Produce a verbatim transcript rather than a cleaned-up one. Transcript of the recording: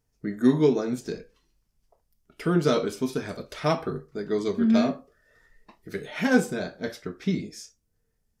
We Google lensed it. Turns out it's supposed to have a topper that goes over mm-hmm. top. If it has that extra piece,